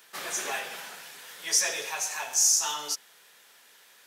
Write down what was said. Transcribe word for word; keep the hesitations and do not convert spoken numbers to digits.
It's like, you said it has had some